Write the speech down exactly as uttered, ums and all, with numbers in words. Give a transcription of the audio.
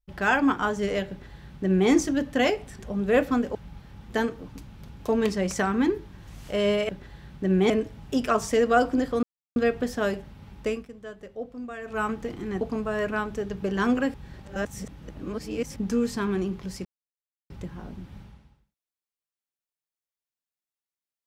elkaar, maar als je er de mensen betrekt, het ontwerp van de dan komen zij samen. Uh, de men, ik als stedenbouwkundige ontwerper zou ik denken dat de openbare ruimte en de openbare ruimte de belangrijkste is duurzaam en inclusief te houden.